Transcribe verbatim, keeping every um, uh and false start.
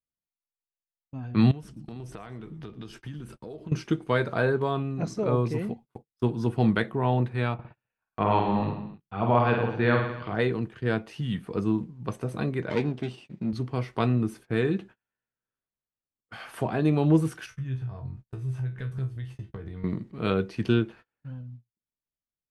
Man muss, man muss sagen, d- d- das Spiel ist auch ein Stück weit Ach albern, so, äh, so, okay. vo- so, so vom Background her, ähm, aber halt auch sehr frei und kreativ. Also was das angeht, eigentlich ein super spannendes Feld. Vor allen Dingen, man muss es gespielt haben. Das ist halt ganz, ganz wichtig bei dem äh, Titel. Ja.